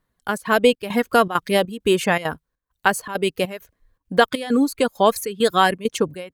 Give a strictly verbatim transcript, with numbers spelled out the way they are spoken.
اصحاب کہف کا واقعہ بھی پیش آیا۔ اصحاب کہف دقیانوس کے خوف سے ہی غار میں چھپ گئے۔